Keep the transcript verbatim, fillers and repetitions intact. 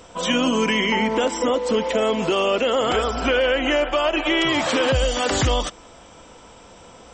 جوری دستاتو کم دارم مثل یه برگی که از شاخ